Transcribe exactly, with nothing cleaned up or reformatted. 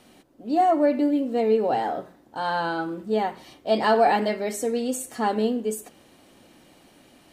Yeah, we're doing very well. Um, yeah, and our anniversary is coming this